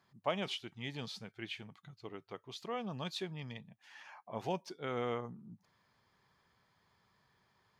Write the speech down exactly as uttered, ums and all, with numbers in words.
Понятно, что это не единственная причина, по которой это так устроено, но тем не менее. А вот э,